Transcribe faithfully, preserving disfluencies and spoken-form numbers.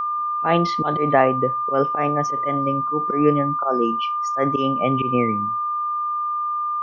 Fine's mother died while Fine was attending Cooper Union College studying engineering.